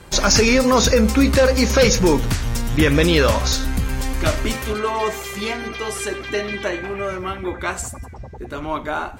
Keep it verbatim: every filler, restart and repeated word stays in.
A seguirnos en Twitter y Facebook. Bienvenidos. Capítulo ciento setenta y uno de MangoCast. Estamos acá